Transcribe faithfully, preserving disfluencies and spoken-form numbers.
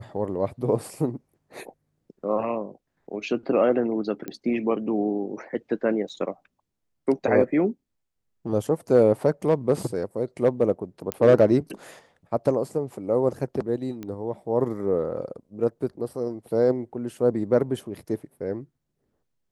حوار لوحده اصلا. اه، وشاتر ايلاند وذا برستيج برضو في حتة تانية الصراحة. شفت حاجة هو فيهم؟ انا شفت فايت كلاب، بس فايت كلاب انا كنت بتفرج عليه. حتى انا اصلا في الاول خدت بالي ان هو حوار آه، براد بيت مثلا، فاهم؟ كل شويه بيبربش ويختفي، فاهم؟